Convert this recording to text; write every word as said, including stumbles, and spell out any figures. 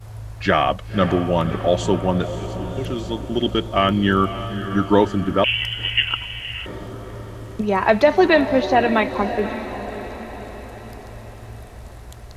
job, number one, but also one that pushes a little bit on your your growth and development? Yeah, I've definitely been pushed out of my comfort